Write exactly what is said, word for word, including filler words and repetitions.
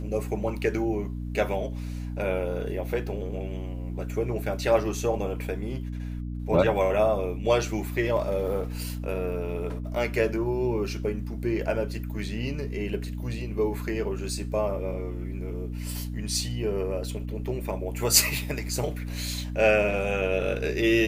on offre moins de cadeaux qu'avant. Euh, et en fait, on, on, bah, tu vois, nous, on fait un tirage au sort dans notre famille pour ouais. dire, voilà, euh, moi, je vais offrir euh, euh, un cadeau, je sais pas, une poupée à ma petite cousine, et la petite cousine va offrir, je sais pas, euh, une, une scie euh, à son tonton. Enfin bon, tu vois, c'est un exemple. Euh, et